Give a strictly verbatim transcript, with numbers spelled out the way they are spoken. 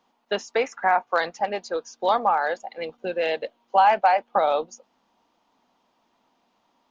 The spacecraft were intended to explore Mars and included flyby probes,